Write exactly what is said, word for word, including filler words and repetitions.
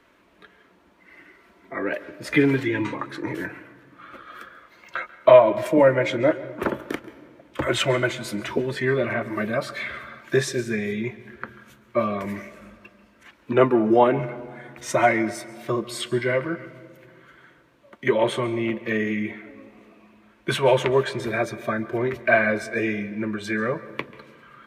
All right, let's get into the unboxing here. Uh, before I mention that, I just want to mention some tools here that I have on my desk. This is a um, number one size Phillips screwdriver. You also need a, this will also work since it has a fine point, as a number zero.